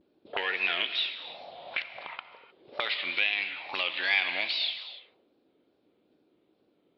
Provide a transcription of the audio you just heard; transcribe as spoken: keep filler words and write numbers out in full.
Recording notes. Question bang, love your animals.